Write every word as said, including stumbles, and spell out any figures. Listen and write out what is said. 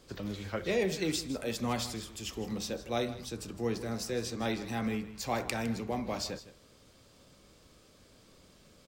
done as we hoped? Yeah, it was, it was, it was nice to, to score from a set play. I said to the boys downstairs, it's amazing how many tight games are won by set.